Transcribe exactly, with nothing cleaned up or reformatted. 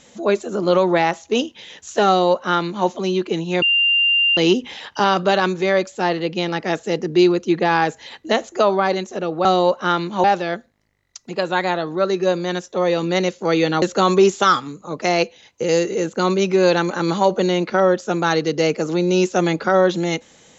voice is a little raspy, so um, hopefully you can hear me. Uh, but I'm very excited again, like I said, to be with you guys. Let's go right into the well um, weather, because I got a really good ministerial minute for you, and it's going to be something, okay? It, it's going to be good. I'm, I'm hoping to encourage somebody today, because we need some encouragement